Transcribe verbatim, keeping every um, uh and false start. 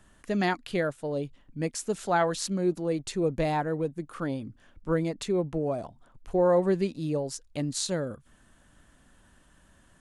them out carefully. Mix the flour smoothly to a batter with the cream. Bring it to a boil. Pour over the eels and serve.